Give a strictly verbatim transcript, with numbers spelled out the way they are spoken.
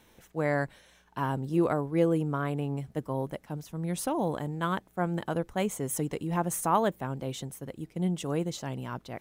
where um, you are really mining the gold that comes from your soul and not from the other places, so that you have a solid foundation so that you can enjoy the shiny object.